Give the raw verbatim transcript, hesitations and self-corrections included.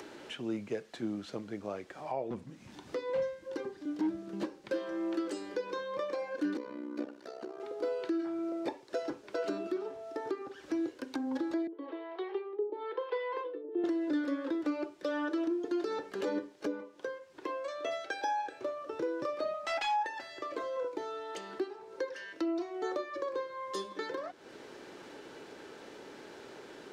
Actually get to something like All of Me.